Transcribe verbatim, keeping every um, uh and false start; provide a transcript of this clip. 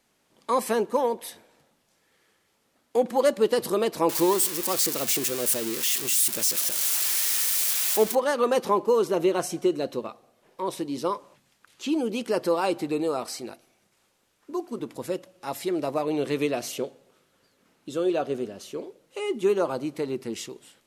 En fin de compte, on pourrait peut-être remettre en cause, je crois que c'est le Rav Shimshon Raphaël Hirsch, mais je ne suis pas certain. On pourrait remettre en cause la véracité de la Torah en se disant, qui nous dit que la Torah a été donnée au Har Sinaï? Beaucoup de prophètes affirment d'avoir une révélation. Ils ont eu la révélation et Dieu leur a dit telle et telle chose.